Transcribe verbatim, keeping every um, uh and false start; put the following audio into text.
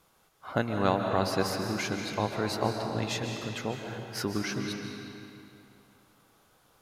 Honeywell Process Solutions offers automation control solutions.